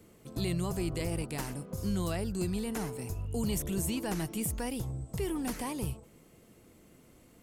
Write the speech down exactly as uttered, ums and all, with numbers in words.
Le nuove idee regalo Noel duemilanove. Un'esclusiva Matisse Paris per un Natale